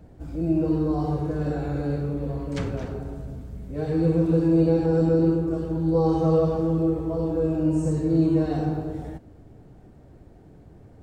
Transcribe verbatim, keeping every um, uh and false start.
إن الله كان عليكم رقيبا. يا أيها الذين آمنوا اتقوا الله وقولوا قولا سديدا